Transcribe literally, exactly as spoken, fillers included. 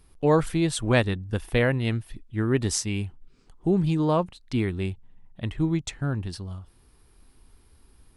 Orpheus wedded the fair nymph Eurydice, whom he loved dearly, and who returned his love.